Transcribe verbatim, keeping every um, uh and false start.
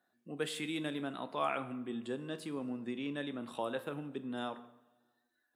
مبشرين لمن أطاعهم بالجنة ومنذرين لمن خالفهم بالنار.